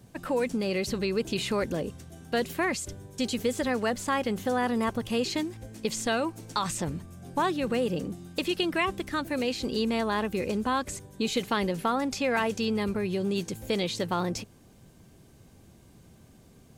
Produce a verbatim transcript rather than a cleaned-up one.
Our coordinators will be with you shortly. But first, did you visit our website and fill out an application? If so, awesome. While you're waiting, if you can grab the confirmation email out of your inbox, you should find a volunteer I D number you'll need to finish the volunteer.